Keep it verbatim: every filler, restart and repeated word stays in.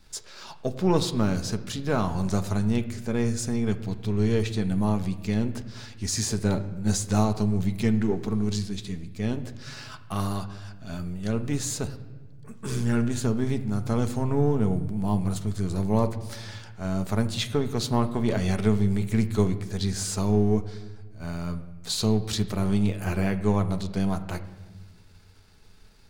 O půl osmé se přidá Honza Franěk, který se někde potuluje, ještě nemá víkend, jestli se teda dnes dá tomu víkendu opravdu říct ještě víkend. A měl by se, měl by se objevit na telefonu, nebo mám respektive zavolat, Františkovi Kosmákovi a Jardovi Miklíkovi, kteří jsou, jsou připraveni reagovat na to téma tak,